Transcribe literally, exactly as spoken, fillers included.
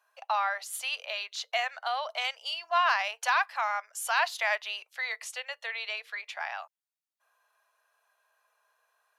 R-C-H-M-O-N-E-Y dot com slash strategy for your extended thirty-day free trial.